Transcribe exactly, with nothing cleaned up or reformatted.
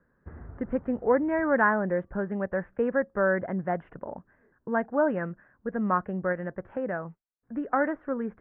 depicting ordinary Rhode Islanders posing with their favorite bird and vegetable, like William with a mockingbird and a potato. The artist released